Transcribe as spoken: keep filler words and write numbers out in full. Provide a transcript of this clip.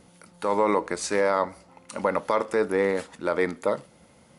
todo lo que sea, bueno, parte de la venta